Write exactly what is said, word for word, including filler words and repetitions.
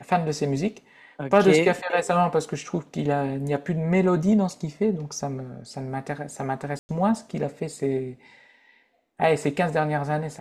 fan de ses musiques. Pas de ce qu'il a fait récemment parce que je trouve qu'il a, il n'y a plus de mélodie dans ce qu'il fait, donc ça me, ça ne m'intéresse, ça m'intéresse moins ce qu'il a fait ces, allez, ces quinze dernières années. Ça